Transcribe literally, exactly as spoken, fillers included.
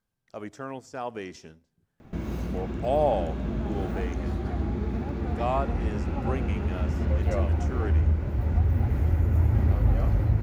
of eternal salvation for all who obey him. God is bringing us into maturity.